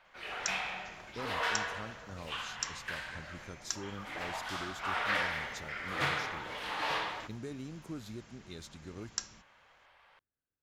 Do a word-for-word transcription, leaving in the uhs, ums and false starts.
Ja, im Krankenhaus. Es gab Komplikationen, ausgelöst durch die lange Zeit im Rollstuhl. In Berlin kursierten erste Gerüchte.